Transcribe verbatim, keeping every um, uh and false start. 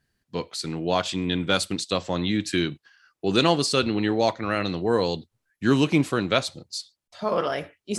books and watching investment stuff on YouTube. Well, then all of a sudden, when you're walking around in the world, you're looking for investments. Totally. You